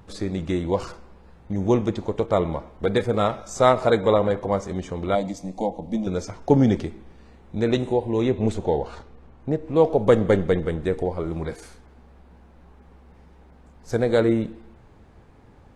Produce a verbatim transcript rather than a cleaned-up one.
Seyni Gueye wax ñu wëlbati ko totalement ba defe naa sànq rek balaa may commencé émission bi laa gis ni kooku bind na sax communiqué ne lañ ko wax loo yëpp mosu koo wax nit loo ko bañ bañ bañ bañ dee ko waxal li mu def Sénégal yi